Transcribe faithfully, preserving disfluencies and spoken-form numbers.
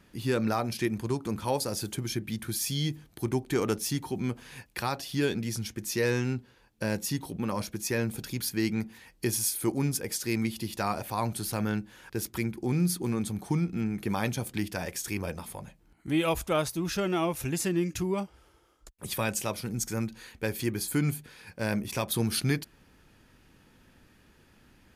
hier im Laden steht ein Produkt und kaufst, also typische B zwei C-Produkte oder Zielgruppen. Gerade hier in diesen speziellen äh, Zielgruppen und auch speziellen Vertriebswegen ist es für uns extrem wichtig, da Erfahrung zu sammeln. Das bringt uns und unserem Kunden gemeinschaftlich da extrem weit nach vorne. Wie oft warst du schon auf Listening-Tour? Ich war jetzt, glaube ich, schon insgesamt bei vier bis fünf. Ähm, ich glaube, so im Schnitt